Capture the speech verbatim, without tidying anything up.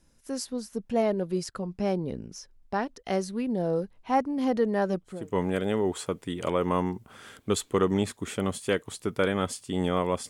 This was the plan of his companions, but, as we know, Haddon had another problem. Poměrně vousatý, ale mám dost podobné zkušenosti, jako jste tady nastínila. Vlastně